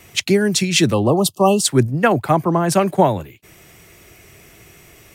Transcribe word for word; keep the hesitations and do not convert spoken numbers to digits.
which guarantees you the lowest price with no compromise on quality.